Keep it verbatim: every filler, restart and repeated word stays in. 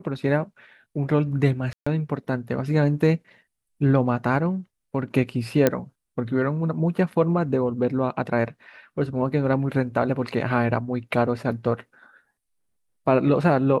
pero sí era un rol demasiado importante. Básicamente lo mataron porque quisieron, porque hubieron una- muchas formas de volverlo a, a traer. Pero supongo que no era muy rentable porque ajá, era muy caro ese actor. Para, lo- o sea, lo,